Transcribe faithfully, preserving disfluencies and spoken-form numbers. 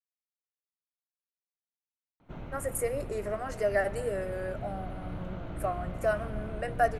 Non, cette série, et vraiment, je l'ai regardée euh, en. Enfin, littéralement, même pas deux